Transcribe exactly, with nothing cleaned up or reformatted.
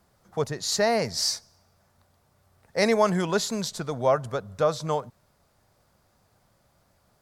what it says. Anyone who listens to the word but does not